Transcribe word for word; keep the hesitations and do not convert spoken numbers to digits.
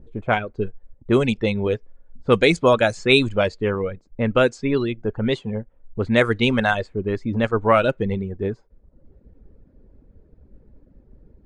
your child to do anything with. So baseball got saved by steroids. And Bud Selig, the commissioner, was never demonized for this. He's never brought up in any of this.